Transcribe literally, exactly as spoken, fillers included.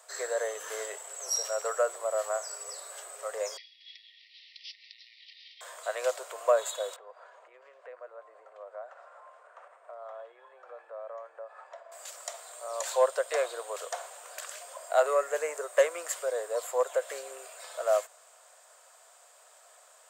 ಇದ್ದಾರೆ ಇಲ್ಲಿ ಇದನ್ನ ದೊಡ್ಡದ ಮರನ ನೋಡಿ ಹೆಂಗೆ ನನಗಂತೂ ತುಂಬ ಇಷ್ಟ ಆಯಿತು. ಈವ್ನಿಂಗ್ ಟೈಮಲ್ಲಿ ಬಂದಿದ್ದೀನಿ ಇವಾಗ. ಈವ್ನಿಂಗ್ ಒಂದು ಅರೌಂಡ್ ಫೋರ್ ತರ್ಟಿ ಆಗಿರ್ಬೋದು. ಅದು ಅಲ್ಲದೆ ಇದ್ರ ಟೈಮಿಂಗ್ಸ್ ಬೇರೆ ಇದೆ. ಫೋರ್ ತರ್ಟಿ ಅಲ್ಲ